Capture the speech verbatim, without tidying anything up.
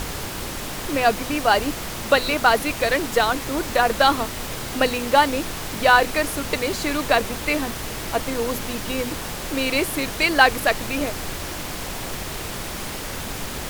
ਮੈਂ ਅਗਲੀ ਵਾਰੀ ਬੱਲੇਬਾਜ਼ੀ ਕਰਨ ਜਾਣ ਤੋਂ ਡਰਦਾ ਹਾਂ। ਮਲਿੰਗਾ ਨੇ ਯਾਰਕਰ ਸੁੱਟਣੇ ਸ਼ੁਰੂ ਕਰ ਦਿੱਤੇ ਹਨ ਅਤੇ ਉਸ ਦੀ ਗੇਂਦ ਮੇਰੇ ਸਿਰ 'ਤੇ ਲੱਗ ਸਕਦੀ ਹੈ।